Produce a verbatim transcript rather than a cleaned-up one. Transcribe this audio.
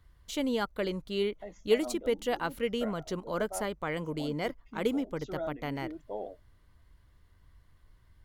ஷனியாக்களின் கீழ் எழுச்சி பெற்ற அப்ரிடி மற்றும் ஒரக்சாய் பழங்குடியினர் அடிமைப்படுத்தப்பட்டனர்.